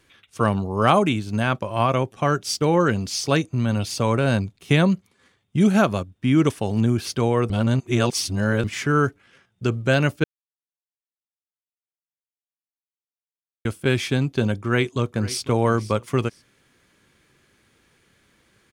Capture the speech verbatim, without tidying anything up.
from Rowdy's Napa Auto Parts store in Slayton, Minnesota. And Kim, you have a beautiful new store, and listener, I'm sure the benefit efficient and a great looking great store, looking but for the